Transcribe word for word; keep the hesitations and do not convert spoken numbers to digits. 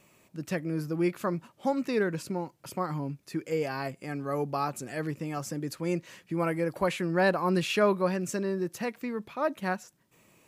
The tech news of the week, from home theater to smart home to A I and robots and everything else in between. If you want to get a question read on the show, go ahead and send it into Tech Fever Podcast